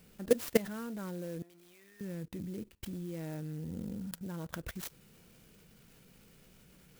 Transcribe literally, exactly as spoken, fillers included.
un peu différent dans le milieu euh, public puis euh, dans l'entreprise.